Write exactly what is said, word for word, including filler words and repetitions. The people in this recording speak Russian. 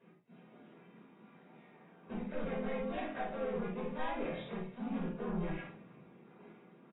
Это для тех, которые написали, что Стивен умер.